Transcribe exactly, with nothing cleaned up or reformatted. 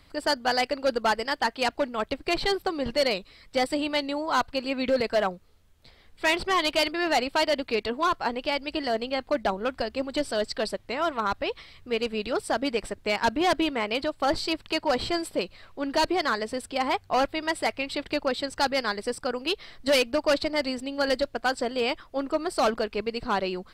उसके साथ bell icon को दबा देना ताकि आपको नोटिफिकेशंस तो मिलते रहे जैसे ही मैं न्यू आपके लिए वीडियो लेकर आऊँ। फ्रेंड्स, मैं अनअकैडमी में वेरीफाइड एजुकेटर हूँ। आप अनअकैडमी की लर्निंग ऐप को डाउनलोड करके मुझे सर्च कर सकते हैं और वहाँ पे मेरे वीडियो सभी देख सकते हैं। अभी अभी मैंने जो फर्स्ट शिफ्ट के क्वेश्चंस थे उनका भी एनालिसिस किया है और फिर मैं सेकंड शिफ्ट के क्वेश्चंस का भी एनालिसिस करूंगी। जो एक दो क्वेश्चन है रीजनिंग वाले जो पता चले हैं उनको मैं सॉल्व करके भी दिखा रही हूँ।